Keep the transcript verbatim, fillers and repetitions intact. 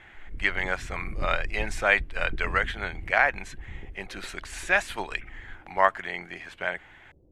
giving us some uh, insight, uh, direction, and guidance into successfully marketing the Hispanic